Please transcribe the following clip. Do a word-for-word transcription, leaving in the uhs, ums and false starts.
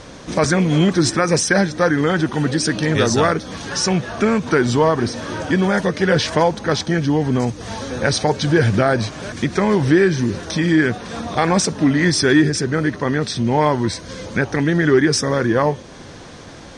fazendo muitas estradas, a Serra de Tarilândia, como eu disse aqui ainda Exato. Agora, são tantas obras, e não é com aquele asfalto casquinha de ovo não, é asfalto de verdade. Então eu vejo que a nossa polícia aí recebendo equipamentos novos, né, também melhoria salarial,